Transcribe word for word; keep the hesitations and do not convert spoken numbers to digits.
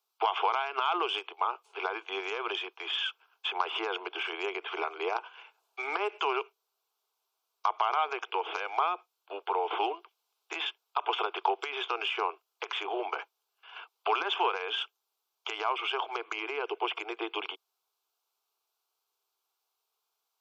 που αφορά ένα άλλο ζήτημα, δηλαδή τη διεύρυνση της συμμαχίας με τη Σουηδία και τη Φινλανδία, με το απαράδεκτο θέμα που προωθούν της αποστρατικοποίησης των νησιών. Εξηγούμε. Πολλές φορές, και για όσους έχουμε εμπειρία το πώς κινείται η τουρκική